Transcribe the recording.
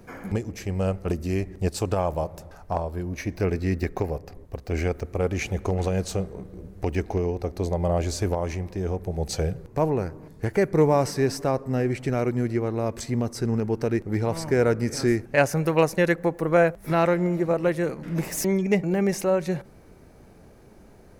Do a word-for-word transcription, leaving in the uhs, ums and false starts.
My učíme lidi něco dávat a vy učíte lidi děkovat, protože teprve, když někomu za něco poděkuju, tak to znamená, že si vážím ty jeho pomoci. Pavle, jaké pro vás je stát na jevišti Národního divadla a přijímat cenu nebo tady v Jihlavské radnici? Já jsem to vlastně řekl poprvé v Národním divadle, že bych si nikdy nemyslel, že